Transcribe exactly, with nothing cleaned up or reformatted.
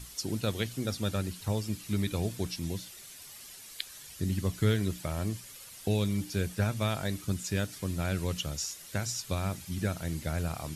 zu unterbrechen, dass man da nicht tausend Kilometer hochrutschen muss, bin ich über Köln gefahren und äh, da war ein Konzert von Nile Rodgers. Das war wieder ein geiler Abend.